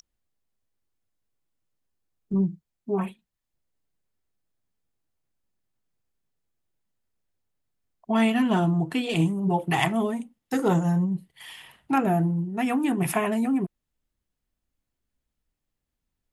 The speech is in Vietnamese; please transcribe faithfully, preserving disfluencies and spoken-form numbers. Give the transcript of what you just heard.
Ừ. Ngoài Quay nó là một cái dạng bột đạm thôi, tức là nó là nó giống như mày pha, nó giống như